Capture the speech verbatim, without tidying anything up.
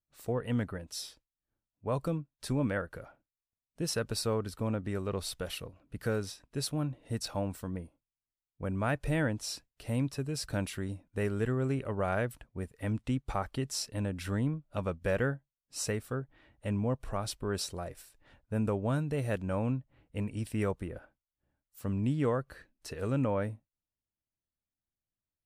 for immigrants. Welcome to America. This episode is going to be a little special because this one hits home for me. When my parents came to this country, they literally arrived with empty pockets and a dream of a better, safer, and more prosperous life than the one they had known in Ethiopia. From New York to Illinois,